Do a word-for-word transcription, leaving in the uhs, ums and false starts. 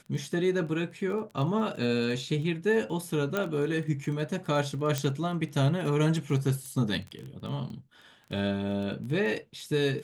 Müşteriyi de bırakıyor ama e, şehirde o sırada böyle hükümete karşı başlatılan bir tane öğrenci protestosuna denk geliyor, tamam mı? E, Ve işte